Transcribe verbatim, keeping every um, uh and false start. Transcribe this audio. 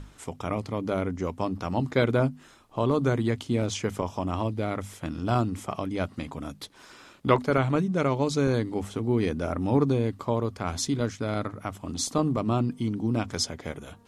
فقرات را در ژاپن تمام کرده حالا در یکی از شفاخانه ها در فنلند فعالیت می کند. دکتر احمدی در آغاز گفتگوی در مورد کار و تحصیلش در افغانستان به من این گونه قصه کرده.